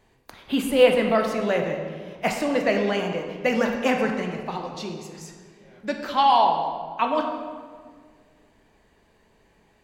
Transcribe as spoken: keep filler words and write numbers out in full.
He says in verse eleven, as soon as they landed, they left everything and followed Jesus. The call, I want